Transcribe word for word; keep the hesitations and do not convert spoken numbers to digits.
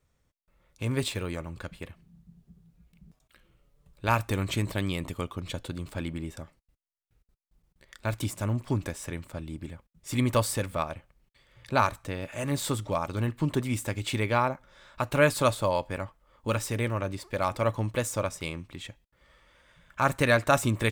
E invece ero io a non capire. L'arte non c'entra niente col concetto di infallibilità. L'artista non punta a essere infallibile, si limita a osservare. L'arte è nel suo sguardo, nel punto di vista che ci regala attraverso la sua opera, ora sereno, ora disperato, ora complessa, ora semplice. Arte e realtà si intrecciano